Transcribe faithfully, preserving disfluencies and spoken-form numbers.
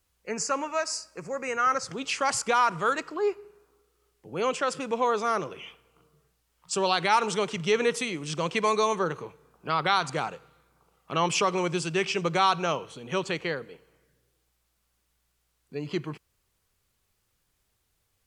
And some of us, if we're being honest, we trust God vertically, but we don't trust people horizontally. So we're like, God, I'm just going to keep giving it to you. We're just going to keep on going vertical. No, God's got it. I know I'm struggling with this addiction, but God knows, and he'll take care of me. Then you keep